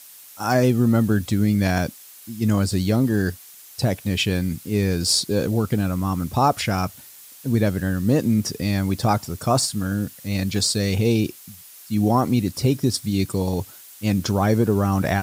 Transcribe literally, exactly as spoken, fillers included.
I remember doing that, you know, as a younger technician, is uh, working at a mom and pop shop. We'd have an intermittent and we talk to the customer and just say, hey, do you want me to take this vehicle and drive it around